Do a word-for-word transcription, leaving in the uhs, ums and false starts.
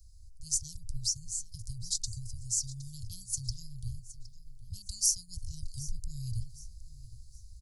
These latter persons, if they wish to go through the ceremony in its entirety, may do so without impropriety.